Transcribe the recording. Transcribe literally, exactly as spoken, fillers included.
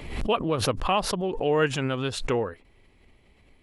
What was the possible origin of this story?